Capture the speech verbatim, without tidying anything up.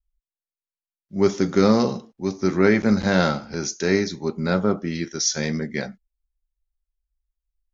With the girl with the raven hair his days would never be the same again.